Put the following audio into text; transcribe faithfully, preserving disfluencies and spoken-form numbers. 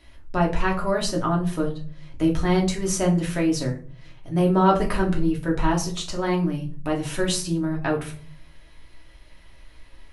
By pack-horse and on foot, they planned to ascend the Fraser, and they mobbed the company for passage to Langley by the first steamer out.